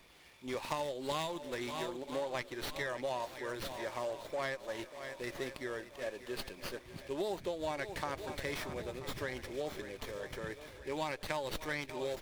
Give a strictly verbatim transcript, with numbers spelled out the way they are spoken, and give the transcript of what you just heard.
and you howl loudly, you're more likely to scare them off, whereas if you howl quietly, they think you're at a distance. The wolves don't want a confrontation with a strange wolf in their territory. They want to tell a strange wolf